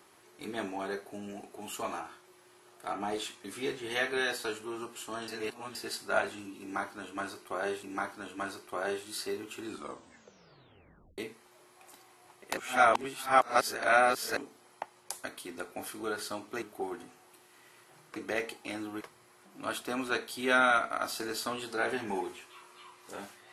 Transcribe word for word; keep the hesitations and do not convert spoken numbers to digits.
em memória com, com Sonar. Tá? Mas, via de regra, essas duas opções têm uma necessidade em máquinas mais atuais, em máquinas mais atuais de serem utilizadas. Okay? Aqui da configuração Play Code, Playback and Nós temos aqui a, a seleção de Driver Mode. Tá?